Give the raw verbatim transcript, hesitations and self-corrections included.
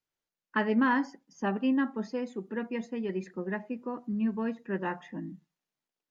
Además, Sabrina posee su propio sello discográfico New Voice Production.